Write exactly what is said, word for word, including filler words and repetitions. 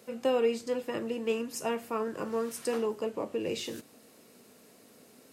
The original family names are found amongst the local population.